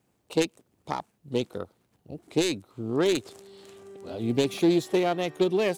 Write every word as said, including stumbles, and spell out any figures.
cake pop maker. Okay, great. Well, you make sure you stay on that good list.